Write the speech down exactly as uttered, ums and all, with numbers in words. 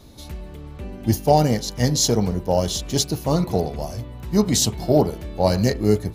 With finance and settlement advice just a phone call away, you'll be supported by a network of